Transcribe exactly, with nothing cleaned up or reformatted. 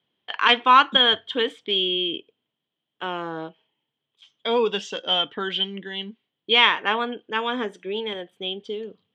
I bought the Twisby. Uh, oh, the uh, Persian green. Yeah, that one. That one has green in its name too.